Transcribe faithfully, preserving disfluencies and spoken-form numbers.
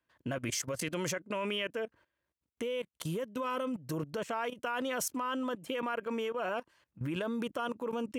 न विश्वसितुं शक्नोमि यत् ते कियद्वारं दुर्दशायितानि अस्मान् मध्ये मार्गम् एव विलम्बितान् कुर्वन्ति।